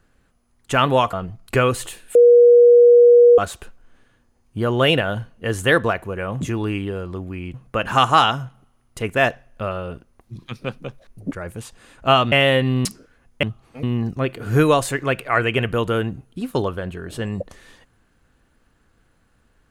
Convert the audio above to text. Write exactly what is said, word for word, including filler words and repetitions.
John Walker, um, Ghost, Wasp, Yelena as their Black Widow, Julie uh, Louis, but haha, take that, uh, Dreyfus. Um, and, and, and like, who else are, like, are they going to build an evil Avengers? And